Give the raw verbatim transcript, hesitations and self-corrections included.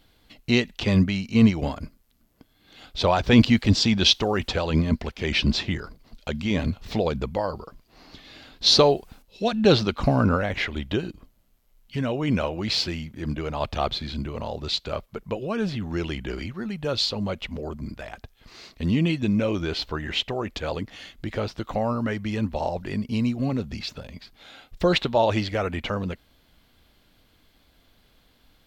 It can be anyone. So I think you can see the storytelling implications here. Again, Floyd the barber. So what does the coroner actually do? You know, we know, we see him doing autopsies and doing all this stuff, but, but what does he really do? He really does so much more than that. And you need to know this for your storytelling, because the coroner may be involved in any one of these things. First of all, he's got to determine the